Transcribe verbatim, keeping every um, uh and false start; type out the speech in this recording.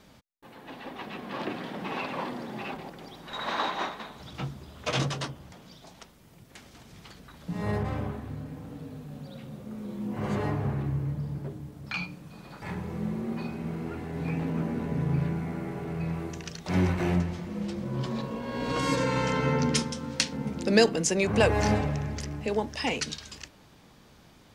The milkman's a new bloke. He'll want pain.